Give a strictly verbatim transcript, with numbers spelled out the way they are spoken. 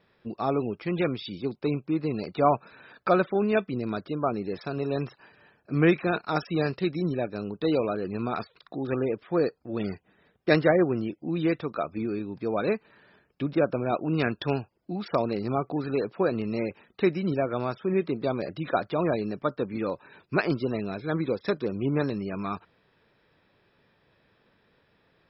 မှုအားလုံးကိုချွင်းချက်မရှိရုပ်သိမ်းပေးသင့်တဲ့အကြောင်း ကာလီဖိုးနီးယားပြည်နယ်မှာကျင်းပနေတဲ့ Sunnyland အမေရိကန်-အာဆီယံထိပ်သီးညီလာခံကိုတက်ရောက်လာတဲ့မြန်မာကိုယ်စားလှယ်အဖွဲ့ဝင်ပြန်ကြားရေးဝန်ကြီးဦးရဲထွဋ်က ဗွီအိုအေကိုပြောပါတယ်။ ဒုတိယသမ္မတဦးဉာဏ်ထွန်းဦးဆောင်တဲ့မြန်မာကိုယ်စားလှယ်အဖွဲ့အနေနဲ့ထိပ်သီးညီလာခံမှာဆွေးနွေးတင်ပြမယ့်အဓိကအကြောင်းအရာတွေနဲ့ပတ်သက်ပြီးမအင်ကြင်းနိုင်ကလှမ်းပြီးဆက်သွယ်မေးမြန်းတဲ့နေရာမှာ